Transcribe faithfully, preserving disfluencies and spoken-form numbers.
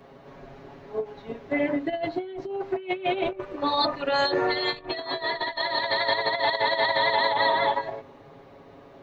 Tu perds de Jésus-Christ, notre Seigneur.